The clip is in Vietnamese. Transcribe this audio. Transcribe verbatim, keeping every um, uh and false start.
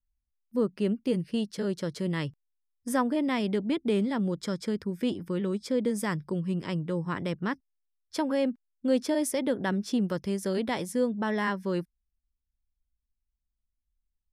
vừa kiếm tiền khi chơi trò chơi này. Dòng game này được biết đến là một trò chơi thú vị với lối chơi đơn giản cùng hình ảnh đồ họa đẹp mắt. Trong game, người chơi sẽ được đắm chìm vào thế giới đại dương bao la với